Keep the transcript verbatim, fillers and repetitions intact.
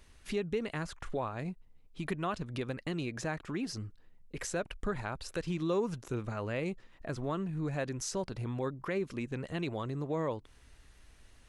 If he had been asked why, he could not have given any exact reason, except perhaps that he loathed the valet as one who had insulted him more gravely than anyone in the world.